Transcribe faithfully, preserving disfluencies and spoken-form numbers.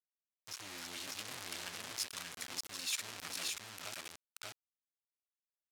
Vous voyez bien, euh, c'est une transposition, une position, là, là.